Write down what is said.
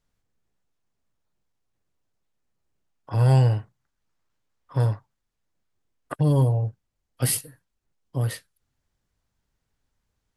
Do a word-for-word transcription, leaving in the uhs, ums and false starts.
哦哦哦，我是哦